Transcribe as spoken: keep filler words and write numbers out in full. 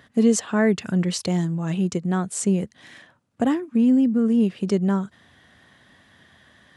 It is hard to understand why he did not see it, but I really believe he did not.